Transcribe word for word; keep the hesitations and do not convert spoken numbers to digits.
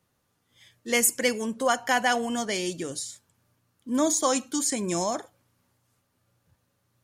Les preguntó a cada uno de ellos: ¿No soy tu señor?